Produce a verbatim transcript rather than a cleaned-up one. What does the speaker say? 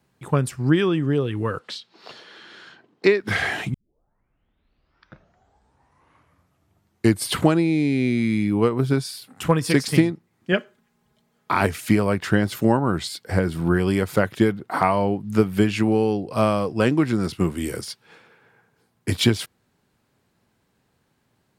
sequence really, really works. It it's twenty. What was this? twenty sixteen. Yep. I feel like Transformers has really affected how the visual uh, language in this movie is. It just